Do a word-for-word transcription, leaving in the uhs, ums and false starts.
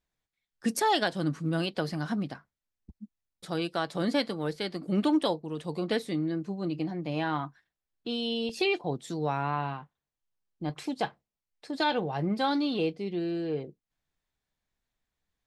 그 차이가 저는 분명히 있다고 생각합니다. 저희가 전세든 월세든 공동적으로 적용될 수 있는 부분이긴 한데요. 이 실거주와 그냥 투자, 투자를 완전히 얘들을